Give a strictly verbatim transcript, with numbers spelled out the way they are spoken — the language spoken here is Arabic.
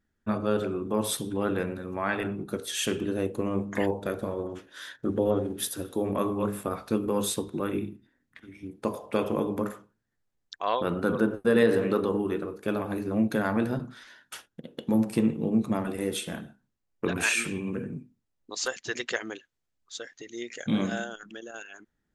هغير الباور سبلاي لأن المعالج وكارت الشاشة الجديد هيكون القوة بتاعته أو الباور اللي بيستهلكوهم أكبر، فهحتاج باور سبلاي الطاقة بتاعته أكبر. اه فده ده, ده لازم، ده ضروري. لو بتكلم عن حاجة اللي ممكن أعملها ممكن وممكن ما أعملهاش يعني. لا فمش اعمل. م- نصيحتي ليك اعملها. نصيحتي ليك اعملها مم. اعملها.